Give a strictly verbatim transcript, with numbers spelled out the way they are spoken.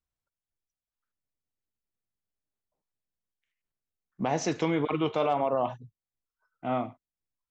بحس التومي برضو طالع مره واحده. اه.